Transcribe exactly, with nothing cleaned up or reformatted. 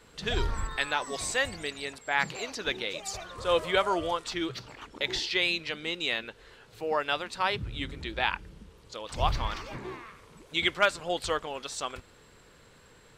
two, and that will send minions back into the gates. So if you ever want to exchange a minion for another type, you can do that. So let's lock on. You can press and hold circle and just summon.